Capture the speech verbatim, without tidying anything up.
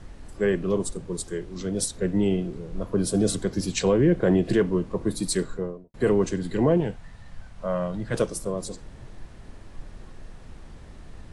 в Корее белорусско-польской уже несколько дней находится несколько тысяч человек. Они требуют пропустить их в первую очередь в Германию, не хотят оставаться